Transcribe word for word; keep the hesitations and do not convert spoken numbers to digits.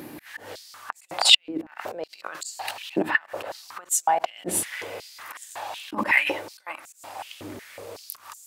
I could show you that, maybe it would kind of help with some ideas. Okay, great.